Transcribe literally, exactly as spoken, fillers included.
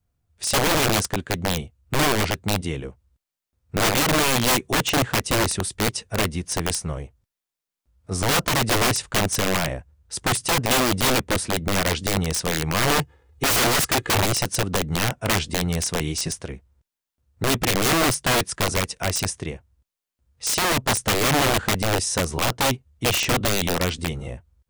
Всего на несколько дней, ну может неделю. Наверное, ей очень хотелось успеть родиться весной. Злата родилась в конце мая, спустя две недели после дня рождения своей мамы и за несколько месяцев до дня рождения своей сестры. Непременно стоит сказать о сестре. Сила постоянно находилась со Златой еще до ее рождения.